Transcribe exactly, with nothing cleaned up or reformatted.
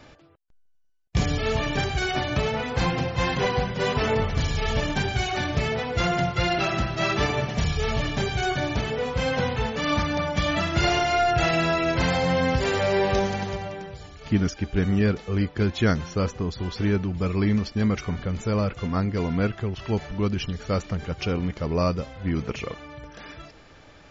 Kineski premijer Li Keqiang sastao se u srijedu u Berlinu s njemačkom kancelarkom Angelom Merkel u sklopu godišnjeg sastanka čelnika vlada dviju država.